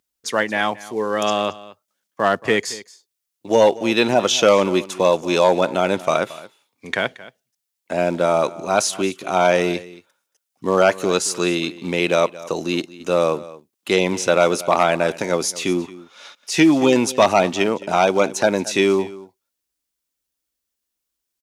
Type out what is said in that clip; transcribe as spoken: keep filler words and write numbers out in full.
right now for uh for our picks? Well, we didn't have a show in week twelve. We all went nine and five. Okay. And uh, last week I miraculously made up the le- the games that I was behind. I think I was two two wins behind you. I went ten and two.